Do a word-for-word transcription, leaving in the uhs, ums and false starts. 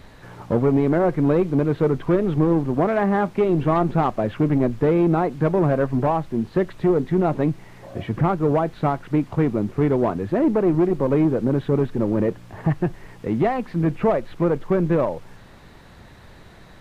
Over in the American League, the Minnesota Twins moved one and a half games on top by sweeping a day-night doubleheader from Boston six two and two nothing. The Chicago White Sox beat Cleveland three to one. Does anybody really believe that Minnesota's going to win it? The Yanks and Detroit split a twin bill.